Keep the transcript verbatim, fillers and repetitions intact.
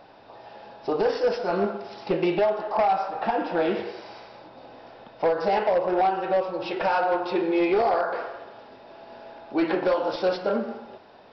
So this system can be built across the country. For example, if we wanted to go from Chicago to New York, we could build a system